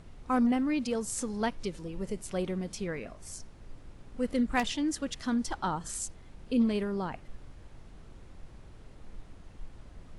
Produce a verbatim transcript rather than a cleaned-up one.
Our memory deals selectively with its later materials, with impressions which come to us in later life.